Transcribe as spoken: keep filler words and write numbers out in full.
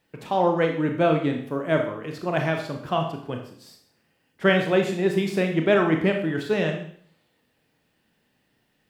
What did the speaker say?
to tolerate rebellion forever. It's going to have some consequences. Translation is, he's saying you better repent for your sin.